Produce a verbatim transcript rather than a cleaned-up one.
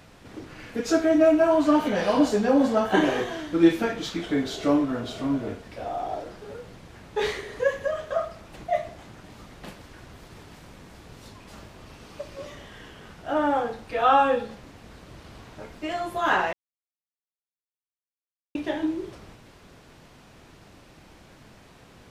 It's okay, no, no one's laughing at it. Honestly, no one's laughing at it. But the effect just keeps getting stronger and stronger. God. Oh, God. It feels like weekend.